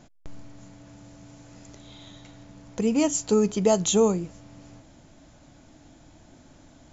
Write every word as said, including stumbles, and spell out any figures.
приветствую тебя джой